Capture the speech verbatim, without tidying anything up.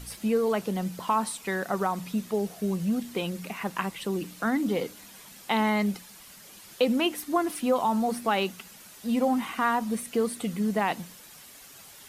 feel like an imposter around people who you think have actually earned it. And it makes one feel almost like you don't have the skills to do that